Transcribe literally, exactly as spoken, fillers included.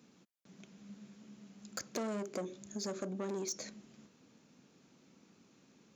Кто это за футболист?